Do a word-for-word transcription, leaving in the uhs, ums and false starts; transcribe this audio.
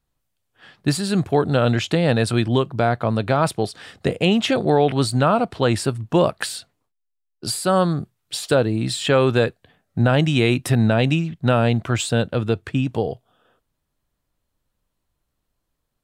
This is important to understand as we look back on the Gospels. The ancient world was not a place of books. Some studies show that ninety-eight to ninety-nine percent of the people